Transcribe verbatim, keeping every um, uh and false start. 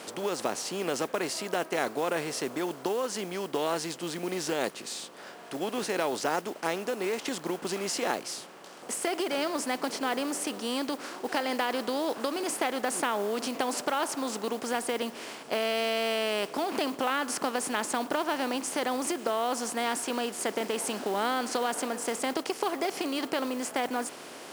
As duas vacinas, a Aparecida até agora recebeu doze mil doses dos imunizantes. Tudo será usado ainda nestes grupos iniciais. Seguiremos, né, continuaremos seguindo o calendário do, do Ministério da Saúde. Então, os próximos grupos a serem é, contemplados com a vacinação provavelmente serão os idosos, né, acima de setenta e cinco anos ou acima de sessenta, o que for definido pelo Ministério. Nós